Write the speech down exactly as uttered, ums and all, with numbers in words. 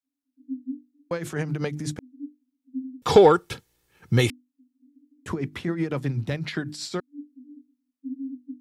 way for him to make these court may to a period of indentured service